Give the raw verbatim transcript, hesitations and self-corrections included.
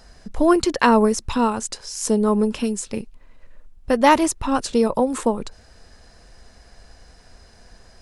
Appointed hours passed, Sir Norman Kingsley, but that is partly your own fault.